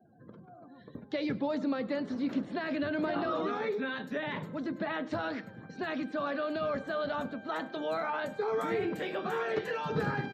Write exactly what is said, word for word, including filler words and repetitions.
Get your boys in my den so you can snag it under my no, nose. No, it's not that. Was it bad, Tug? Snag it so I don't know or sell it off to plant the war on. It's all right. Think about it. It's all that.